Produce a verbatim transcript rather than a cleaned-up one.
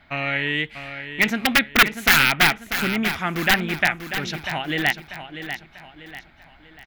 เอ้ยงั้นฉันต้องไปปรึกษาแบบคนที่มีความรู้ด้านนี้แบบโดยเฉพาะเลยแหละ